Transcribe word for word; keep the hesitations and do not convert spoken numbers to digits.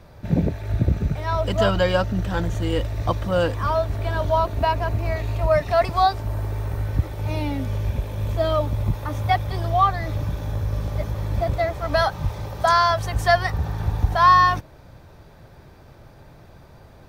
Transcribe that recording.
It's walk, over there. Y'all can kind of see it. I'll put. I was gonna walk back up here to where Cody was, and so I stepped in the water, sat there for about five, six, seven, five.